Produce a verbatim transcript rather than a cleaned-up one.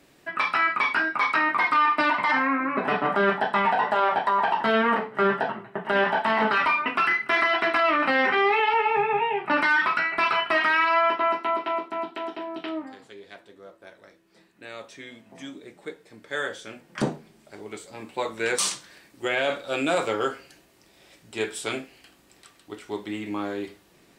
so you have to go up that way. Now to do a quick comparison, I will just unplug this, grab another Gibson, which will be my